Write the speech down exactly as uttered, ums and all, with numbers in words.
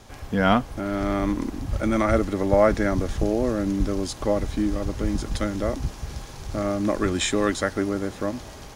Yeah. Um, and then I had a bit of a lie down before, and there was quite a few other beans that turned up. Uh, I'm not really sure exactly where they're from.